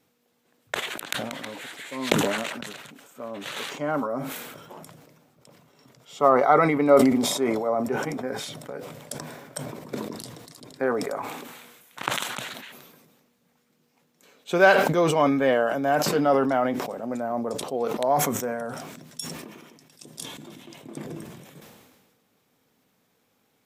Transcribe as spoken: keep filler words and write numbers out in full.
I don't know, put the phone down, the, phone, the camera. Sorry, I don't even know if you can see while I'm doing this, but there we go. So that goes on there, and that's another mounting point. I'm gonna, now I'm going to pull it off of there.